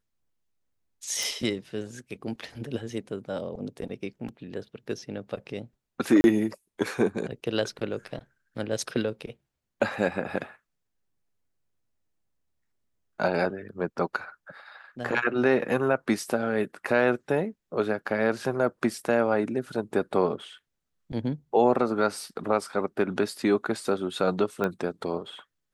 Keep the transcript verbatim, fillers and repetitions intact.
Sí, pues es que cumpliendo las citas, no, uno tiene que cumplirlas porque si no, ¿para qué? Sí. ¿Para qué las coloca? No las coloque. Hágale, me toca. Dale. Caerle en la pista de baile, caerte, o sea, caerse en la pista de baile frente a todos. Ujú. O rasgas, rasgarte el vestido que estás usando frente a todos.